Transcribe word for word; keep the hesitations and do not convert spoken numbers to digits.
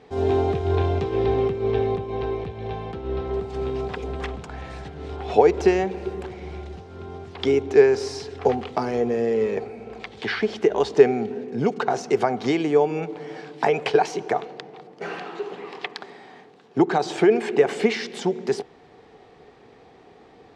Heute geht es um eine Geschichte aus dem Lukas-Evangelium, ein Klassiker. Lukas fünf, der Fischzug des